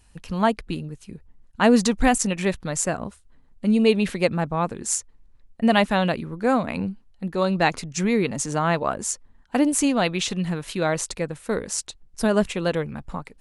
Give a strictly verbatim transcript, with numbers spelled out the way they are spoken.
can like being with you. I was depressed and adrift myself, and you made me forget my bothers. And then I found out you were going, and going back to dreariness as I was. I didn't see why we shouldn't have a few hours together first, so I left your letter in my pocket.